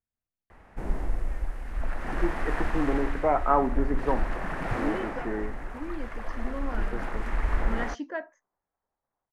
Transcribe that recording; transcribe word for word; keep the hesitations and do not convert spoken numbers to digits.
Est-ce que tu me donnes, je sais pas, un ou deux exemples? Oui, oui, effectivement, euh, la chicotte.